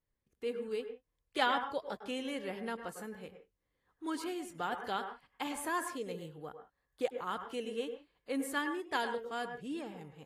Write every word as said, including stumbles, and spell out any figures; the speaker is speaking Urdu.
ہوئے کہ آپ کو اکیلے رہنا پسند ہے، مجھے اس بات کا احساس ہی نہیں ہوا کہ آپ کے لیے انسانی تعلقات بھی اہم ہیں۔